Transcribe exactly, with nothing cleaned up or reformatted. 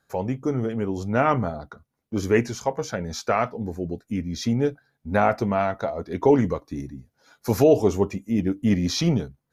van, die kunnen we inmiddels namaken. Dus wetenschappers zijn in staat om bijvoorbeeld irisine na te maken uit E. coli bacteriën. Vervolgens wordt die irisine